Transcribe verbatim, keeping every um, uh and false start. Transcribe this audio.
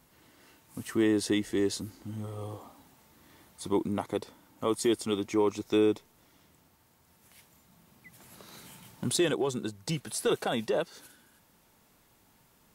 Which way is he facing? Oh, it's about knackered. I would say it's another George the Third. I'm saying it wasn't as deep, it's still a canny depth.